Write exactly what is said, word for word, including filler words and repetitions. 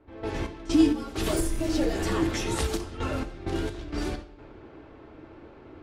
Team up for special attack.